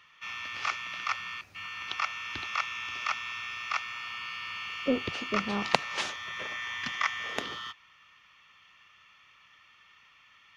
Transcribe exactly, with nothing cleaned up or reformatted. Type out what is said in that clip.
Oh, check this out.